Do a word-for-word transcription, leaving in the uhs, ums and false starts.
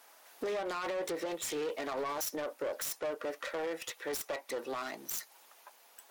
Leonardo da Vinci, in a lost notebook, spoke of curved perspective lines.